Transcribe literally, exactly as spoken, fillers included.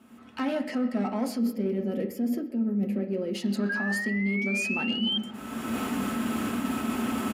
Iacocca also stated that excessive government regulations were costing needless money.